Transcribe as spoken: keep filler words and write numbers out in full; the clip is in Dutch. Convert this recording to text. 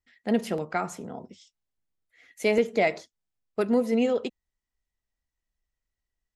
dan heb je locatie nodig. Dus jij zegt, kijk, voor het Move the Needle...